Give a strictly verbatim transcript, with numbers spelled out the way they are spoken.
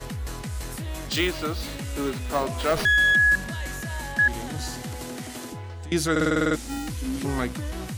Jesus, who is called Just. These are like